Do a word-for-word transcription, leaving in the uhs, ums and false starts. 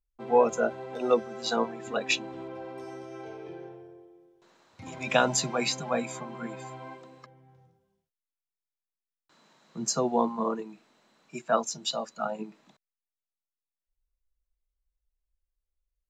water in love with his own reflection. He began to waste away from grief, until one morning he felt himself dying.